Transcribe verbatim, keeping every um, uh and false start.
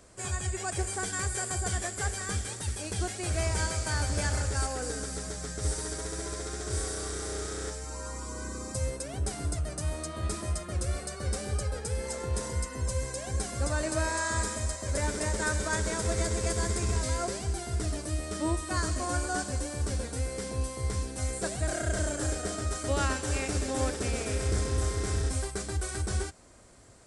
Yang ada di pojok sana, sana, sana dan sana. Ikuti gaya Alta biar gaul. Kembali buat pria-pria tampan yang punya tiket hati kalau buka mulut seger wangi mode.